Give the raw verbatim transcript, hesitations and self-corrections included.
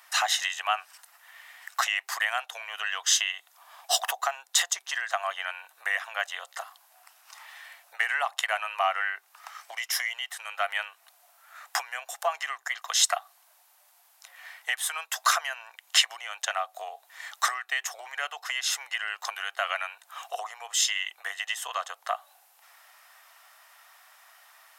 사실이지만 그의 불행한 동료들 역시 혹독한 채찍질을 당하기는 매 한 가지였다. 매를 아끼라는 말을 우리 주인이 듣는다면 분명 콧방귀를 낄 것이다. 앱스는 툭하면 기분이 언짢았고 그럴 때 조금이라도 그의 심기를 건드렸다가는 어김없이 매질이 쏟아졌다.